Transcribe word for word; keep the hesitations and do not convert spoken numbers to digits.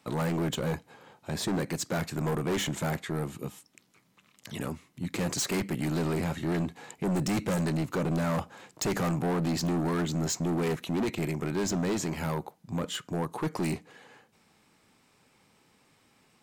language, I, I assume that gets back to the motivation factor of, of, you know, you can't escape it. You literally have, you're in, in the deep end and you've got to now take on board these new words and this new way of communicating. But it is amazing how much more quickly